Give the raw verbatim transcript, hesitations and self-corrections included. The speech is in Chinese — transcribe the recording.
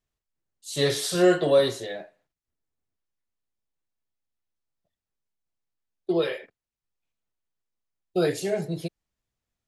写诗多一些。对对，其实你挺